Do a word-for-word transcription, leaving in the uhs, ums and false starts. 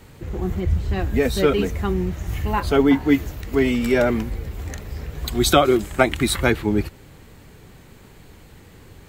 Put one here to show us. Yes, so certainly. These come flat. So we we we um, we start with a blank piece of paper when we.